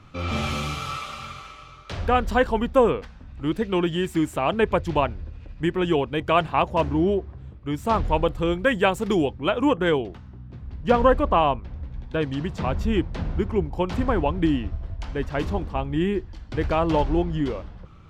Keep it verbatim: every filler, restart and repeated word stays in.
การใช้คอมพิวเตอร์หรือเทคโนโลยีสื่อสารในปัจจุบันมีประโยชน์ในการหาความรู้หรือสร้างความบันเทิงได้อย่างสะดวกและรวดเร็วอย่างไรก็ตามได้มีมิจฉาชีพหรือกลุ่มคนที่ไม่หวังดีได้ใช้ช่องทางนี้ในการหลอกลวงเหยื่อ